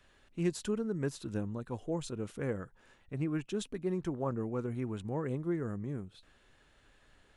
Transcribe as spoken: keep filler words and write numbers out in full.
He had stood in the midst of them like a horse at a fair, and he was just beginning to wonder whether he was more angry or amused.